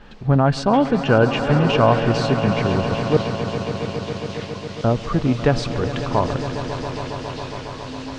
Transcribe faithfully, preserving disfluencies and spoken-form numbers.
When I saw the judge finish off his signature with a flip, a pretty desperate card.